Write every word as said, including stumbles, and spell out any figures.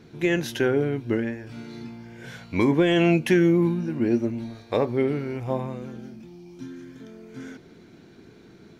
against her breast, moving to the rhythm of her heart.